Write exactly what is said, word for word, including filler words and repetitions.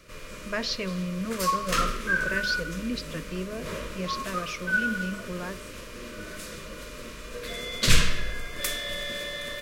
Va ser un innovador de la burocràcia administrativa i estava sovint vinculat